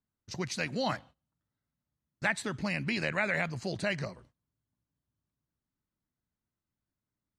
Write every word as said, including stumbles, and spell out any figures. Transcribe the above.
which they want. That's their plan B. They'd rather have the full takeover.